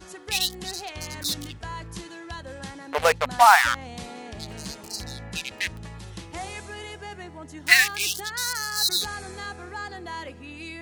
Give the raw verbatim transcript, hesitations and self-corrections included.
Like the fire. Hey, pretty baby, won't you hold me tight? We're running out, we're running out of here.